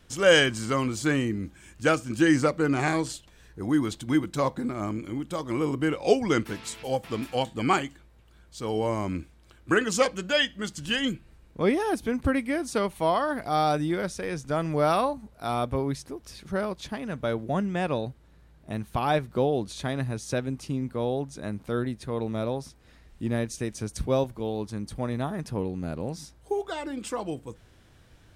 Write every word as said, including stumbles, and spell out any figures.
Sledge is on the scene. Justin Jay's up in the house, and we was we were talking um, and we were talking a little bit of Olympics off the off the mic. So um, bring us up to date, Mister G. Well, yeah, it's been pretty good so far. Uh, the U S A has done well, uh, but we still trail China by one medal and five golds. China has seventeen golds and thirty total medals. The United States has twelve golds and twenty-nine total medals. Who got in trouble for